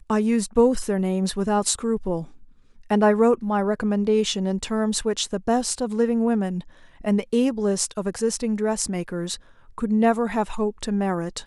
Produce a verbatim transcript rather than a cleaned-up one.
I used both their names without scruple, and I wrote my recommendation in terms which the best of living women and the ablest of existing dressmakers could never have hoped to merit.